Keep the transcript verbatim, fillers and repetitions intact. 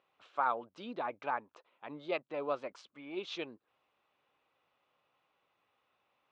Foul deed, I grant, and yet there was expiation.